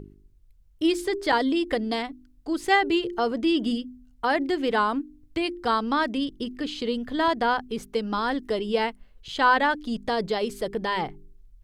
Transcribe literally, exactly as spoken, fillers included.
इस चाल्ली कन्नै कुसै बी अवधि गी अर्धविराम ते कामा दी इक श्रृंखला दा इस्तेमाल करियै शारा कीता जाई सकदा ऐ।